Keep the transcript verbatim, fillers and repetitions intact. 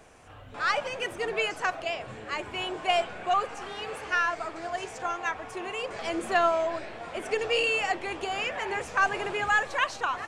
I think it's going to be a tough game. I think that both teams have a really strong opportunity, and so it's going to be a good game, and there's probably going to be a lot of trash talk.